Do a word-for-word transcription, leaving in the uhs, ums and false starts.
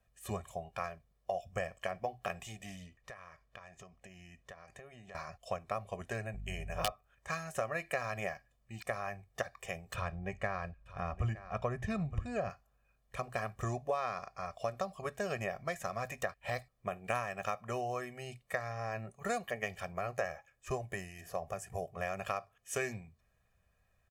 ส่วนของการออกแบบการป้องกันที่ดีจากการโจมตีจากเทคโนโลยีอย่างควอนตัมคอมพิวเตอร์นั่นเองนะครับทางสหรัฐอเมริกาเนี่ยมีการจัดแข่งขันในการผลิตอัลกอริทึมเพื่อทำการพิสูจว่าควอนตัมคอมพิวเตอร์เนี่ยไม่สามารถที่จะแฮ็กมันได้นะครับโดยมีการเริ่มการแข่งขันมาตั้งแต่ช่วงปีสองพันสิบหกแล้วนะครับซึ่ง